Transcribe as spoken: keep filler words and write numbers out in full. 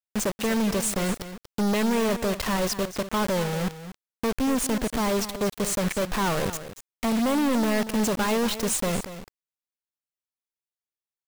of German descent in memory of their ties with the fatherland, openly sympathized with the Central Powers, and many Americans of Irish descent